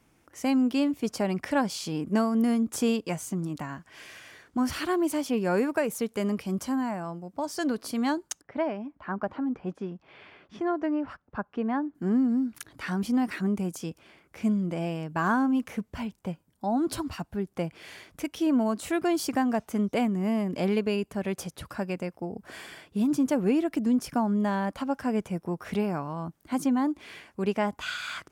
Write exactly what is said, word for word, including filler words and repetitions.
샘김 피처링 크러쉬 노 눈치였습니다. 뭐 사람이 사실 여유가 있을 때는 괜찮아요. 뭐 버스 놓치면 그래 다음 거 타면 되지. 신호등이 확 바뀌면 음 다음 신호에 가면 되지. 근데 마음이 급할 때 엄청 바쁠 때 특히 뭐 출근 시간 같은 때는 엘리베이터를 재촉하게 되고 얜 진짜 왜 이렇게 눈치가 없나 타박하게 되고 그래요. 하지만 우리가 딱